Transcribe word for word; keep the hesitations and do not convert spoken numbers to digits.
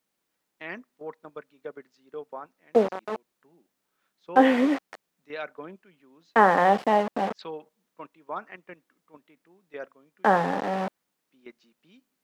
and port number gigabit zero one and zero two. So they are going to use, อ่าใช่ใช่ so twenty-one and twenty-two they are going to use อ่า P H G P